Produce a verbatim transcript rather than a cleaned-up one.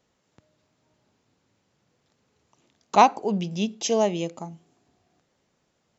как убедить человека